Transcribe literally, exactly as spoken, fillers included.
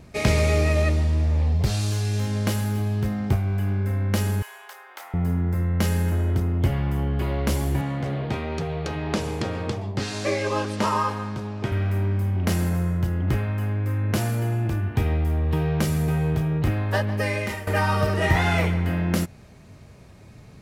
At the